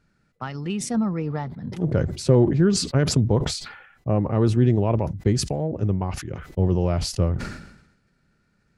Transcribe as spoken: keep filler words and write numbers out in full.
By Lisa Marie Redmond. Okay, so here's, I have some books. Um, I was reading a lot about baseball and the mafia over the last uh,